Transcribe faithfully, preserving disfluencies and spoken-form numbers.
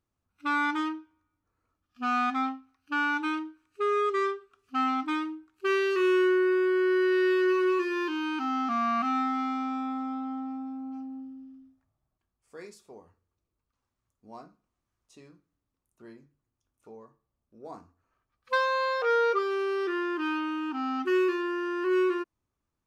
Phrase four. One, two, three, four, one.